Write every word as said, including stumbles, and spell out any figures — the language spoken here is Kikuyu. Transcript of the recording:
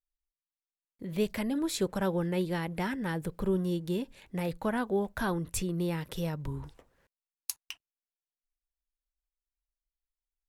Thika nĩ mũciĩ ũkoragwo na iganda na thukuru nyingĩ na ĩkoragwo kaunti-inĩ ya Kiambu.